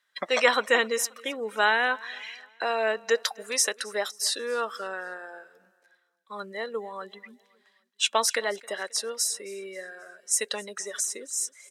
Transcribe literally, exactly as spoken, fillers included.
de garder un esprit ouvert, euh, de trouver cette ouverture euh, en elle ou en lui. Je pense que la littérature, c'est, euh, c'est un exercice